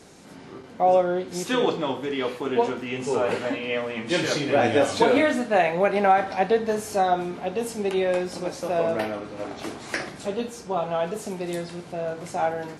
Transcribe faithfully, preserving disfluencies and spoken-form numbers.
All over Still with no video footage well, of the inside cool. of any alien ship. Seen it right, that's well, here's the thing. What you know, I, I did this. Um, I did some videos with. Uh, I did well. No, I did some videos with uh, the Saturn